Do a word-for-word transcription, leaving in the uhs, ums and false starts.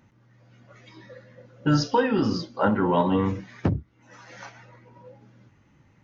The display was underwhelming.